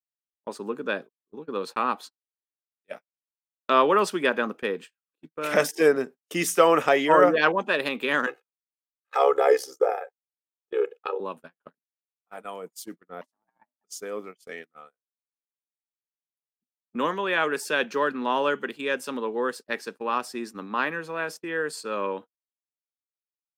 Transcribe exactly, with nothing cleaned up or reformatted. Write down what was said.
Also, look at that. Look at those hops. Yeah. Uh, what else we got down the page? Keep, uh... Keston Keystone Hira. Oh, yeah, I want that Hank Aaron. How nice is that? Dude, I love that card. I know, it's super nice. The sales are saying on it. Normally, I would have said Jordan Lawler, but he had some of the worst exit velocities in the minors last year, so